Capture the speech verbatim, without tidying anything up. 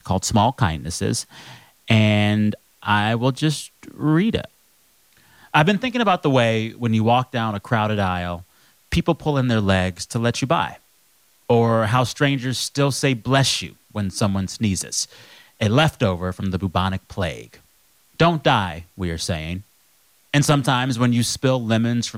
called Small Kindnesses, and I will just read it. I've been thinking about the way when you walk down a crowded aisle, people pull in their legs to let you by, or how strangers still say bless you when someone sneezes, a leftover from the bubonic plague. Don't die, we are saying. And sometimes when you spill lemons